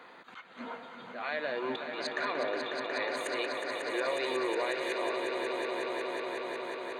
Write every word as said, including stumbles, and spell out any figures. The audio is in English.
The island is covered by a thick, flowing white fog.